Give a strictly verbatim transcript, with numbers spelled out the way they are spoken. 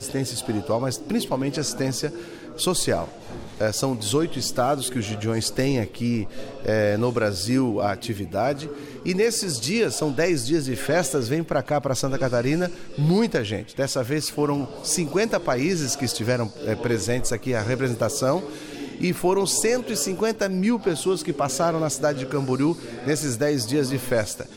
Assistência espiritual, mas principalmente assistência social. É, são dezoito estados que os Gideões têm aqui é, no Brasil a atividade, e nesses dias, são dez dias de festas, vem para cá, para Santa Catarina, muita gente. Dessa vez foram cinquenta países que estiveram é, presentes aqui, a representação, e foram cento e cinquenta mil pessoas que passaram na cidade de Camboriú nesses dez dias de festa.